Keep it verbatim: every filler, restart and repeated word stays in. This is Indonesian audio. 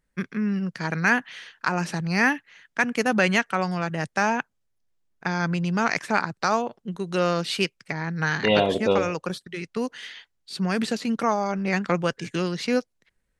Mm-mm, karena alasannya kan kita banyak kalau ngolah data uh, minimal Excel atau Google Sheet kan. Nah, Ya, bagusnya kalau betul. Looker Studio itu semuanya bisa sinkron ya. Kalau buat Google Sheet